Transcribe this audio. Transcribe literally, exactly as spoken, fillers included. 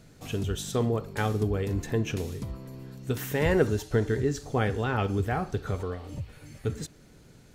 Options are somewhat out of the way intentionally. The fan of this printer is quite loud without the cover on, but this